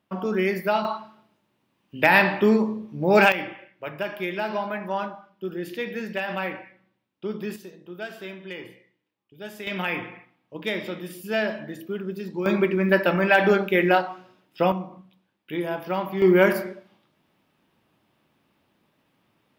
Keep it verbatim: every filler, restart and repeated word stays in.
to raise the dam to more height, but the Kerala government want to restrict this dam height to this to the same place, to the same height. Okay, so this is a dispute which is going between the Tamil Nadu and Kerala from uh, from few years.